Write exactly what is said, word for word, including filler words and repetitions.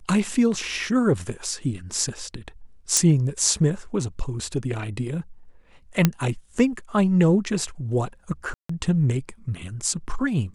"I feel sure of this," he insisted, seeing that Smith was opposed to the idea, "and I think I know just what occurred to make man supreme.